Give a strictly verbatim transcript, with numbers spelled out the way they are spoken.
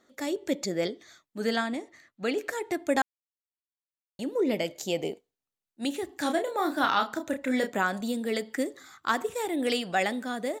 கைப்பற்றுதல் முதலான வெளிக்காட்டப்படாமையும் உள்ளடக்கியது. மிக கவனமாக ஆக்கப்பட்டுள்ள பிராந்தியங்களுக்கு அதிகாரங்களை வழங்காத